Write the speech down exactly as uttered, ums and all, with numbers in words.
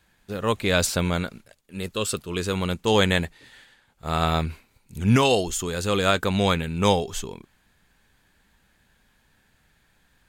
Se Rocky S M, niin tuossa tuli semmoinen toinen ää, nousu, ja se oli aikamoinen nousu.